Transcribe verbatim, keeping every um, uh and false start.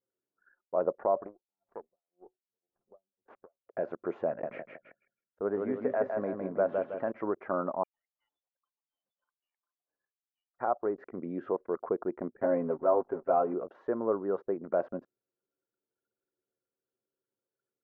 by the property as a percentage. So it is used to estimate the investor's potential return on. Cap rates can be useful for quickly comparing the relative value of similar real estate investments